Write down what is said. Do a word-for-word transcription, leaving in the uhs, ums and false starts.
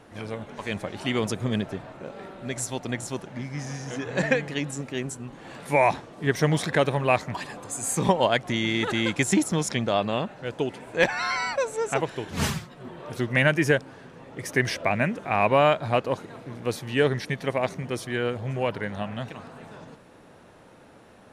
Also. Auf jeden Fall, ich liebe unsere Community. Ja. Nächstes Foto, nächstes Foto. Grinsen, grinsen. Boah, ich habe schon Muskelkater vom Lachen. Alter, das ist so arg, die, die Gesichtsmuskeln da, ne? Ja, tot. so. Einfach tot. Also Männer ist ja extrem spannend, aber hat auch, was wir auch im Schnitt darauf achten, dass wir Humor drin haben. Ne? Genau.